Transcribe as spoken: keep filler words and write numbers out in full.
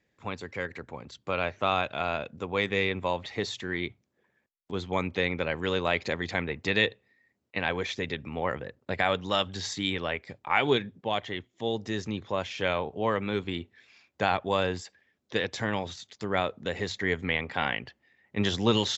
points or character points, but I thought uh, the way they involved history was one thing that I really liked every time they did it, and I wish they did more of it. Like, I would love to see, like, I would watch a full Disney Plus show or a movie that was the Eternals throughout the history of mankind, and just little